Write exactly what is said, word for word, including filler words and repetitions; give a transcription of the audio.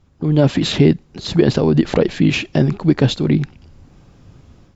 tuna fish head, sweet and sour deep fried fish, and kueh kasturi.